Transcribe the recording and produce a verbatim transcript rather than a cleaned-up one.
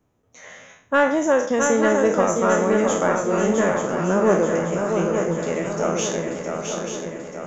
هرگز از کسی نزد کارفرمایش بدگویی نکن، مبادا به نفرین او گرفتار شوی.